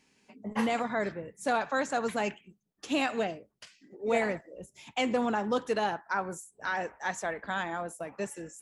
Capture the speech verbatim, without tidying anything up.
Never heard of it. So at first I was like, can't wait. Where yeah. is this? And then when I looked it up, I was, I, I started crying. I was like, this is,